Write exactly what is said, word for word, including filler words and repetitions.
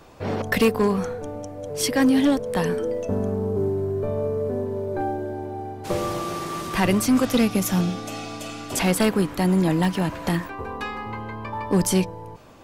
그리고 시간이 흘렀다. 다른 친구들에게선 잘 살고 있다는 연락이 왔다. 오직